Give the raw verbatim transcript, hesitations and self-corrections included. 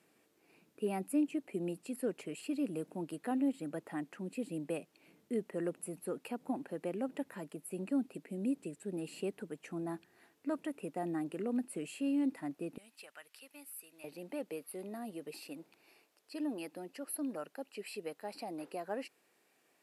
Tian Zenju Pumi Jizo Chu Shiri Lekongi Kanlu Rimbatan Chungji Rimbe, U Pelop Zinzo Kapkong Pepe Lopta Kagi Zingyong Ti Pumi Dikzu Ne Shetuba Chungna, Lopta Teta Nangi Lomatsu Shiyun Tante Dun Jabar Keben Sine Rimbe Bezu Na Yubashin, Jilung Yedon Choksum Lorkap Jupshibe Kasha Ne Gyagarish